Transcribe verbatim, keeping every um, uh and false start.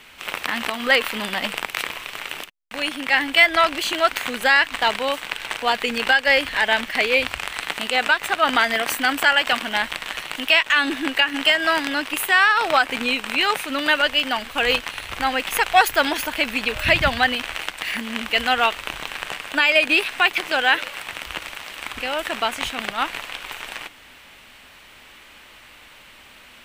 ang tong lei funung nai bui hingka hingke nok bisingo thujak tabo watini bagai aram khaiye hingke baksaba manirok snam salai tongkhana hingke ang hingka hingke nong no kisa watini view funung na bagai nong khori nong bai kisa kosto mosto khe video khai dong mani hingke norok nai ledi pai thak jora hingke or kha basi songno